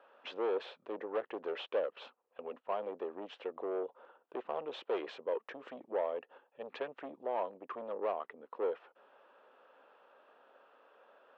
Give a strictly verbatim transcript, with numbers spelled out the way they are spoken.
This, they directed their steps, and when finally they reached their goal, they found a space about two feet wide and ten feet long between the rock and the cliff.